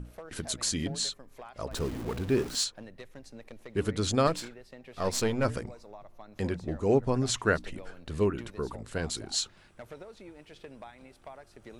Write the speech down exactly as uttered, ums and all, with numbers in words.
If it succeeds, I'll tell you what it is. If it does not, I'll say nothing, and it will go up on the scrap heap devoted to broken fancies. Now, for those of you interested in buying these products, if you